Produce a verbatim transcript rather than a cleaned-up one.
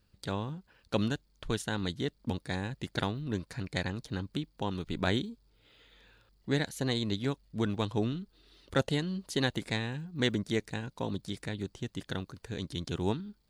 chó cầm nít thôi xa mà giết bóng cá thì cống đừng khăn cài rắn cho năm píp pom một vị bấy với đã sau này để dốt buồn quang húngประเทศ Chinatica ไม่เป็นเจียกาก็มาเจียกาอยู่ที่ติดกรงกึ่งเธออันเจนจะรวม